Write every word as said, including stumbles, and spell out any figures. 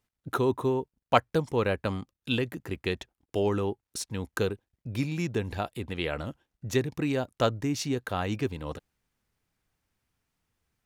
Kho kho, പട്ടംപോരാട്ടം, leg cricket, polo, snooker, gilli danda എന്നിവയാണ് ജനപ്രിയ തദ്ദേശീയ കായിക വിനോദങ്ങൾ.